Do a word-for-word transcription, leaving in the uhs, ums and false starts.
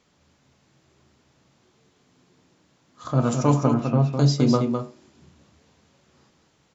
Хорошо, хорошо, спасибо.